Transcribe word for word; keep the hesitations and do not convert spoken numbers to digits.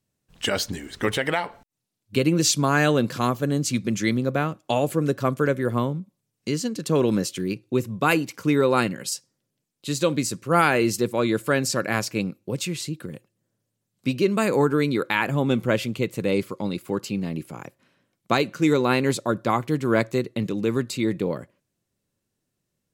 Just News. Go check it out. Getting the smile and confidence you've been dreaming about, all from the comfort of your home, isn't a total mystery with Byte clear aligners. Just don't be surprised if all your friends start asking, what's your secret? Begin by ordering your at-home impression kit today for only fourteen ninety-five dollars. Byte clear aligners are doctor-directed and delivered to your door.